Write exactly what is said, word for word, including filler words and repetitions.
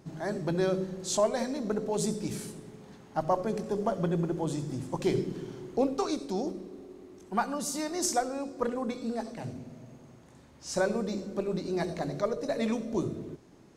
Kan? Benda soleh ni benda positif. Apa-apa yang kita buat benda-benda positif. Okey. Untuk itu manusia ni selalu perlu diingatkan. Selalu di, perlu diingatkan. Kalau tidak dilupa.